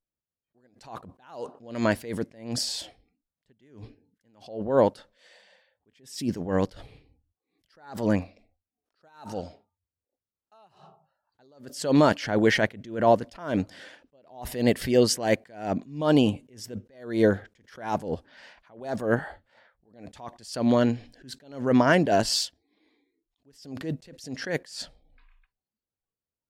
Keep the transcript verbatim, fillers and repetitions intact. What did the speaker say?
we're going to talk about one of my favorite things to do in the whole world, which is see the world. Traveling. Travel. Oh, I love it so much. I wish I could do it all the time. But often it feels like uh, money is the barrier to travel. However, we're going to talk to someone who's going to remind us with some good tips and tricks.